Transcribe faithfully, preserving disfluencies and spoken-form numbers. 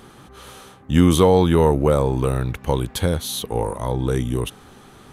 Use all your well-learned politesse, or I'll lay your